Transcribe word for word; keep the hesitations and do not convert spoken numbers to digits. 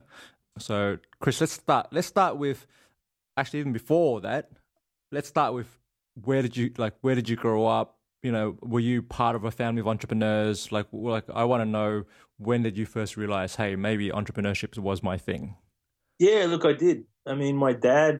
So, Chris, let's start. Let's start with actually even before that. Let's start with where did you like? Where did you grow up? You know, were you part of a family of entrepreneurs? Like, like I want to know, when did you first realize, hey, maybe entrepreneurship was my thing? Yeah, look, I did. I mean, my dad